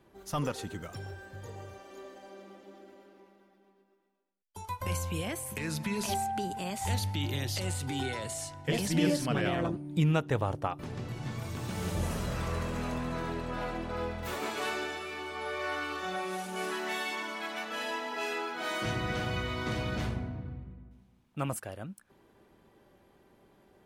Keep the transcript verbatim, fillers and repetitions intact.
സന്ദർശിക്കുക. മലയാളം ഇന്നത്തെ വാർത്ത. നമസ്കാരം.